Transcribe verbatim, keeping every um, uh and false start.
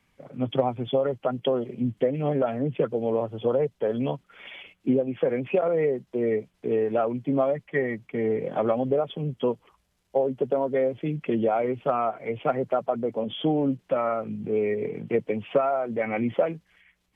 nuestros asesores, tanto internos en la agencia como los asesores externos. Y a diferencia de, de, de la última vez que, que hablamos del asunto, hoy te tengo que decir que ya esa, esas etapas de consulta, de, de pensar, de analizar,